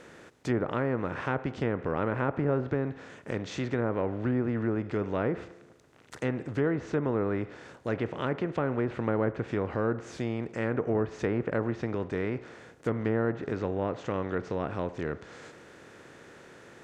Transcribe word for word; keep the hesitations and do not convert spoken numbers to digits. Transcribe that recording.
dude, I am a happy camper. I'm a happy husband, and she's going to have a really, really good life. And very similarly, like if I can find ways for my wife to feel heard, seen, and or safe every single day, the marriage is a lot stronger. It's a lot healthier.